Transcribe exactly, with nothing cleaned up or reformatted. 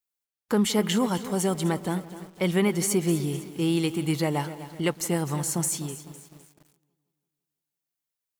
Comme chaque jour à trois heures du matin, elle venait de s'éveiller et il était déjà là, l'observant sans ciller.